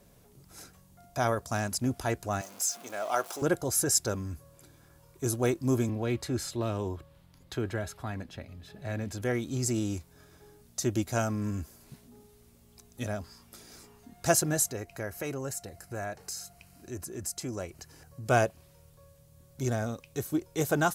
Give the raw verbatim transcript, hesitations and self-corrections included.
power plants, new pipelines. You know, our political system is way, moving way too slow to address climate change. And it's very easy to become, you know, pessimistic or fatalistic that it's, it's too late. But, you know, if we, if enough